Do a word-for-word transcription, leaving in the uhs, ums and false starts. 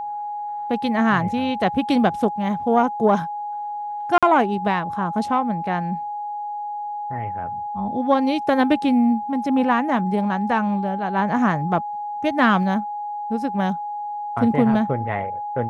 ไปกินอาใช่หารที่ครับแต่พี่กินแบบสุกไงเพราะว่ากลัวก็อร่อยอีกแบบค่ะก็ชอบเหมือนกันใช่ครับอ๋ออุบลนี้ตอนนั้นไปกินมันจะมีร้านแหนมเนืองร้านดังหรือร้านอาหารแบบเวียดนามนะรู้สึกไหมอ๋อใช่คุณคุณไหมครับส่วนใหญ่ส่วน